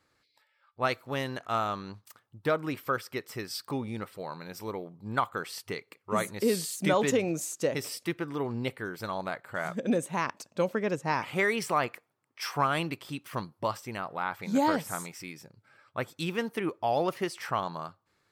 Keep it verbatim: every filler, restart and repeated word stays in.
Like when um, Dudley first gets his school uniform and his little knocker stick, right? His, and his, his stupid, smelting stick. His stupid little knickers and all that crap. And his hat. Don't forget his hat. Harry's like trying to keep from busting out laughing yes. the first time he sees him. Like even through all of his trauma,